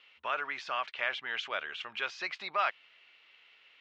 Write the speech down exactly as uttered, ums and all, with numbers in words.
Buttery soft cashmere sweaters from just sixty bucks.